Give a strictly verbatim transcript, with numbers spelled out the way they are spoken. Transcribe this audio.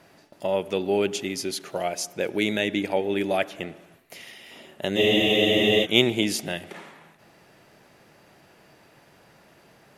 of the Lord Jesus Christ, that we may be holy like him. And then in his name.